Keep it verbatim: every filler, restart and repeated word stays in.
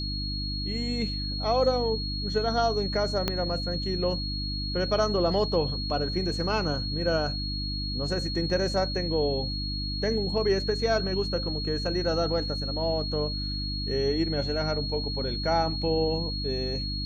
Y ahora relajado en casa, mira, más tranquilo, preparando la moto para el fin de semana. Mira, no sé si te interesa, tengo, tengo un hobby especial, me gusta como que salir a dar vueltas en la moto, eh, irme a relajar un poco por el campo. Eh,